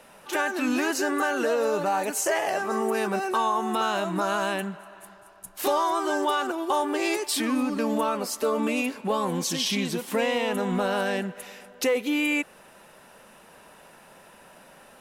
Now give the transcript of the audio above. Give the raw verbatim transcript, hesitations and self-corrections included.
Trying to loosen my love, I got seven women on my mind. For the one who owed me true, the one who stole me once, so she's a friend of mine. Take it